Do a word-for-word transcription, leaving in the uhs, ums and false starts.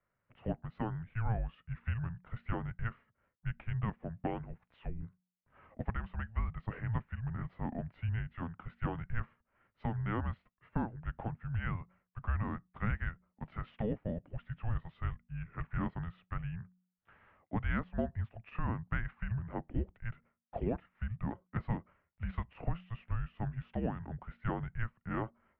Truppensangen Heroes i filmen Christiane F. Wir Kinder vom Bahnhof Zoo. Og for dem som ikke ved det, så handler filmen altså om teenageren Christiane F., som nærmest før hun blev konfirmeret, begynder at drikke og tage stoffer og prostituere sig selv i halvfjerdsernes Berlin. Og det er som om instruktøren bag filmen har brugt et gråt filter, altså lige så trøstesløs som historien om Christiane F. er,